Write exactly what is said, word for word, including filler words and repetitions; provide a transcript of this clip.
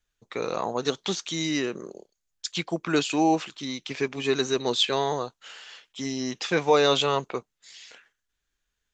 Donc, euh, on va dire tout ce qui, euh, ce qui coupe le souffle, qui, qui fait bouger les émotions, euh, qui te fait voyager un peu.